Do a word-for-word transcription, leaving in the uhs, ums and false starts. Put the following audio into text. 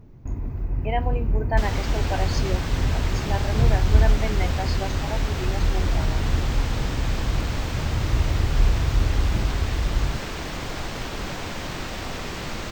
Era molt important aquesta operació, perquè si les ranures no eren ben netes, les noves bobines no entraven.